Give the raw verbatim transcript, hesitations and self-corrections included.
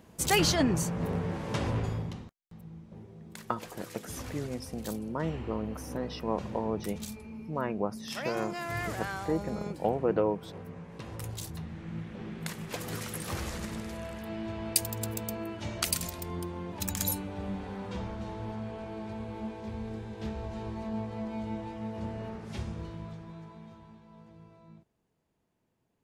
Stations! After experiencing a mind-blowing sensual orgy, Mike was sure he had taken an overdose.